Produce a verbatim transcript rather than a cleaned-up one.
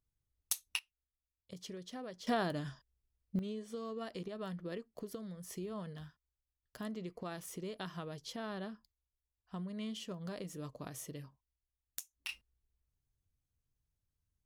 Ekiro ky'abakyara n'eizooba eri abantu barikukuza omunsi yoona kandi rikwasire aha bakyara hamwe n'enshonga ezibakwasireho.